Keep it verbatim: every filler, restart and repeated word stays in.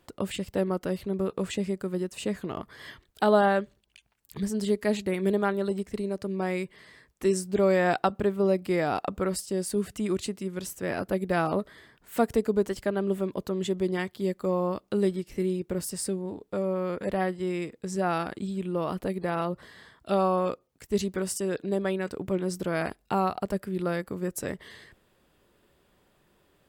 o všech tématech nebo o všech jako vědět všechno. Ale myslím si, že každý, minimálně lidi, kteří na to mají ty zdroje a privilegia a prostě jsou v té určitý vrstvě a tak dál. Fakt jakoby teďka nemluvím o tom, že by nějaký jako lidi, kteří prostě jsou uh, rádi za jídlo a tak dál, uh, kteří prostě nemají na to úplně zdroje a, a takovýhle jako věci.